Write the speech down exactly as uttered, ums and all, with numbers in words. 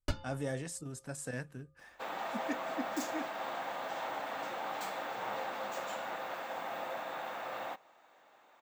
A viagem é sua, tá certo.